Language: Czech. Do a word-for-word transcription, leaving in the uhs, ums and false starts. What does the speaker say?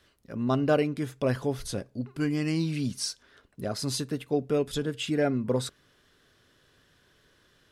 mandarinky v plechovce, úplně nejvíc. Já jsem si teď koupil předevčírem brosk.